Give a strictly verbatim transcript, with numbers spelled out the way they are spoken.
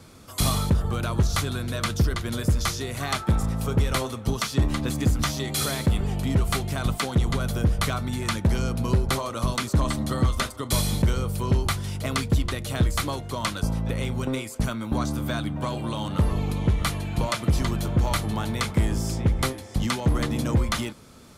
Uh, but I was chillin', never trippin', listen, shit happens. Forget all the bullshit, let's get some shit crackin'. Beautiful California weather, got me in a good mood. Call the homies, call some girls, let's grab off some good food. And we keep that Cali smoke on us. The eight one eight's coming, watch the valley roll on them. Barbecue at the park with my niggas. You already know we get